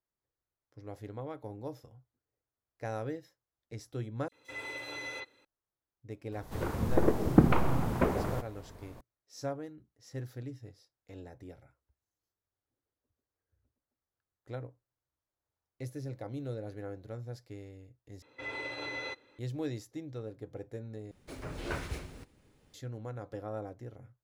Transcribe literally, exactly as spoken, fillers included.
Pues lo afirmaba con gozo. Cada vez estoy más de que la felicidad es para los que saben ser felices en la tierra. Claro, este es el camino de las bienaventuranzas que y es muy distinto del que pretende la visión humana pegada a la tierra.